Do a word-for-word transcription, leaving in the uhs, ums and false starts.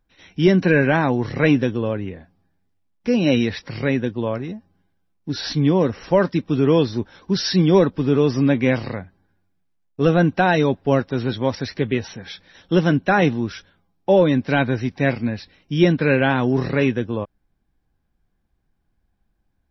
e entrará o Rei da Glória. Quem é este Rei da Glória? O Senhor, forte e poderoso, o Senhor poderoso na guerra. Levantai, ó portas, as vossas cabeças. Levantai-vos, ó entradas eternas, e entrará o Rei da Glória.